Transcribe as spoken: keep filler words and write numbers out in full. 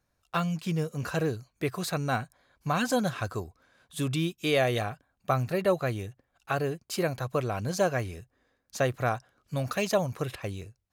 आं गिनो ओंखारो बेखौ सान्ना मा जानो हागौ जुदि ए.आइ.आ बांद्राय दावगायो आरो थिरांथाफोर लानो जागायो, जायफ्रा नंखाय जाउनफोर थायो।